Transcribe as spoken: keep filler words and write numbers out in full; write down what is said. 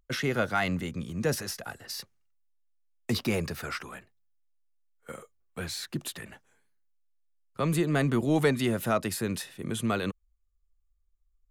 Scherereien wegen Ihnen, das ist alles. Ich gähnte verstohlen. Ja, was gibt's denn? Kommen Sie in mein Büro, wenn Sie hier fertig sind. Wir müssen mal in